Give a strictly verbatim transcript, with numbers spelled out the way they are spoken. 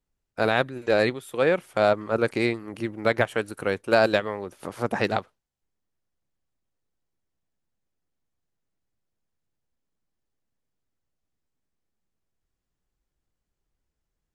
العاب لقريبه الصغير، فقال لك ايه نجيب نرجع شويه ذكريات، لا اللعبه موجوده ففتح يلعبها.